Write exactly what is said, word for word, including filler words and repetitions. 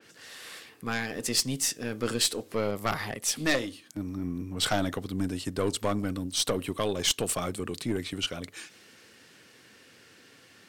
Maar het is niet uh, berust op uh, waarheid. Nee. En, en waarschijnlijk op het moment dat je doodsbang bent, dan stoot je ook allerlei stoffen uit, waardoor T-Rex je waarschijnlijk